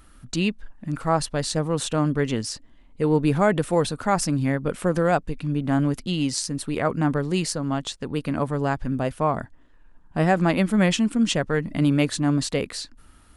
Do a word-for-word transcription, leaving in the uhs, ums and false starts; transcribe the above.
Deep and crossed by several stone bridges. It will be hard to force a crossing here, but further up it can be done with ease since we outnumber Lee so much that we can overlap him by far. I have my information from Shepard, and he makes no mistakes.